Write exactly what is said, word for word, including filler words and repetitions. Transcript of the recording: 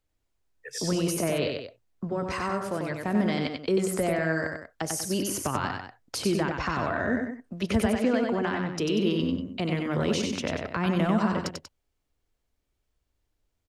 when you say more powerful in your feminine, is there a sweet spot to that power? Because I feel like when I'm dating and in a relationship, I know how to